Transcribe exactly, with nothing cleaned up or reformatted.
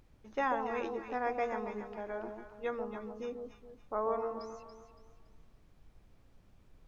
Yajyanywe igitaraganya mu bitaro byo mu mujyi wa Worms.